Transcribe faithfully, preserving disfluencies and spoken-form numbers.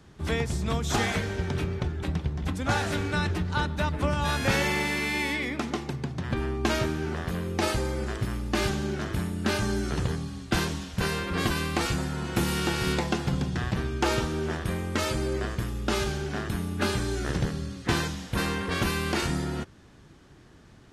Face no shame. Tonight, tonight, I die for our name.